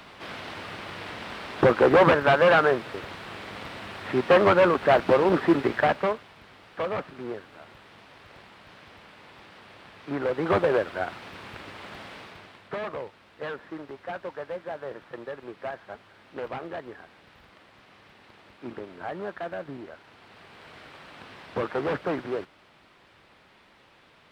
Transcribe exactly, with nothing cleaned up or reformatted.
Porque yo verdaderamente, si tengo de luchar por un sindicato, todo es mierda. Y lo digo de verdad. Todo el sindicato que deja de defender mi casa me va a engañar. Y me engaña cada día. Porque yo estoy bien.